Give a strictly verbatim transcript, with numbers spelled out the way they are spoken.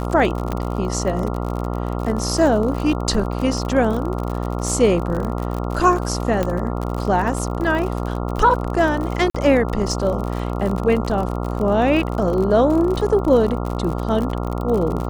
frightened, he said, and so he took his drum, saber, cock's feather, clasp knife, pop gun, and air pistol, and went off quite alone to the wood to hunt wolves.